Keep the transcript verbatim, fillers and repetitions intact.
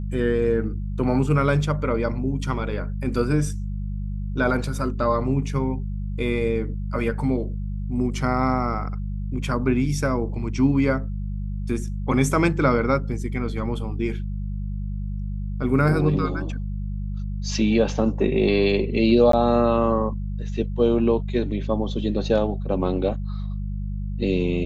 eh, tomamos una lancha, pero había mucha marea. Entonces la lancha saltaba mucho, eh, había como mucha, mucha brisa o como lluvia. Entonces, honestamente, la verdad, pensé que nos íbamos a hundir. ¿Alguna vez has Uy, montado lancha? no. Sí, bastante. Eh, he ido a este pueblo que es muy famoso yendo hacia Bucaramanga. eh,